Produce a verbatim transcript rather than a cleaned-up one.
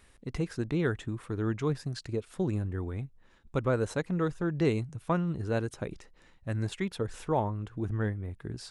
It takes a day or two for the rejoicings to get fully underway, but by the second or third day, the fun is at its height, and the streets are thronged with merrymakers.